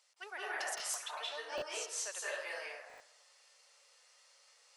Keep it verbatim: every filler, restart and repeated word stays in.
We were not disappointed in the least, said Ophelia.